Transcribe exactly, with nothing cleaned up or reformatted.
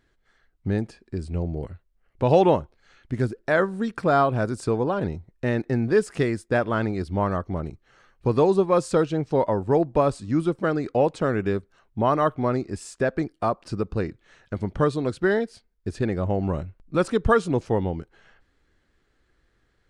Mint is no more. But hold on, because every cloud has its silver lining. And in this case, that lining is Monarch Money. For those of us searching for a robust, user-friendly alternative, Monarch Money is stepping up to the plate. And from personal experience, it's hitting a home run. Let's get personal for a moment.